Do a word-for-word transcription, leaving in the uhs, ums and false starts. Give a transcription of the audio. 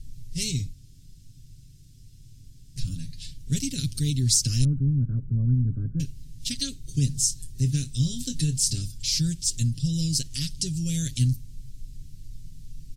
Hey! Conic, ready to upgrade your style game without blowing your budget? Check out Quince. They've got all the good stuff, shirts and polos, activewear, and